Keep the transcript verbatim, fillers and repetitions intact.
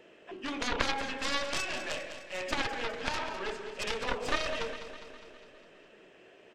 You can go back to the damn internet and type in Papyrus, and it's going to tell you